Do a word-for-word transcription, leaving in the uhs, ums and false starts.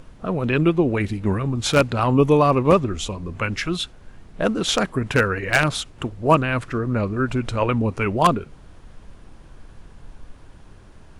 I went into the waiting room and sat down with a lot of others on the benches, and the secretary asked one after another to tell him what they wanted.